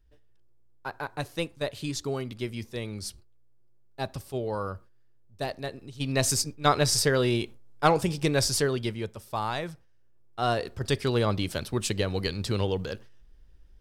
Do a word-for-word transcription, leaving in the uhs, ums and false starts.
I, I think that he's going to give you things at the four that ne- he necess- not necessarily, I don't think he can necessarily give you at the five, uh, particularly on defense, which again, we'll get into in a little bit.